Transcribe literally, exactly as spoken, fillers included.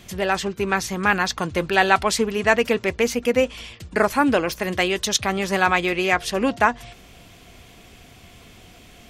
de las últimas semanas contemplan la posibilidad de que el P P se quede rozando los treinta y ocho escaños de la mayoría absoluta